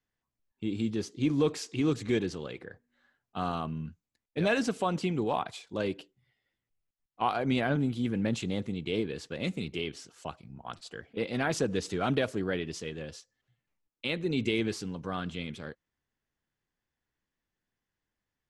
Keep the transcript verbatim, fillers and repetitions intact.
He he just he looks he looks good as a Laker, um, and yeah. that is a fun team to watch. Like, I mean, I don't think you even mentioned Anthony Davis, but Anthony Davis is a fucking monster. And I said this too. I'm definitely ready to say this. Anthony Davis and LeBron James are